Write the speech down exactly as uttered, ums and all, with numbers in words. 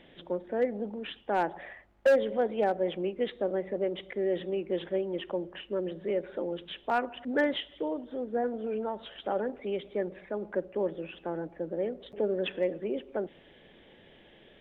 Consegue degustar as variadas migas, que também sabemos que as migas rainhas, como costumamos dizer, são as de espargos, mas todos os anos os nossos restaurantes, e este ano são catorze os restaurantes aderentes, todas as freguesias, portanto,